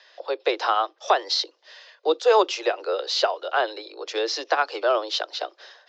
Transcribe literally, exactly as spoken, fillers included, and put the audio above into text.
会被它唤醒。我最后举两个小的案例，我觉得是大家可以比较容易想象。